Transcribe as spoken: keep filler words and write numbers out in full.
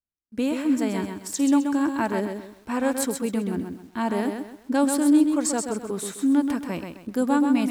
बे हानजाया श्रीलंका आरो भारत सौफैदोंमोन आरो गावसोरनि खरसाफोरखौ सुफुंनो थाखाय गोबां मेच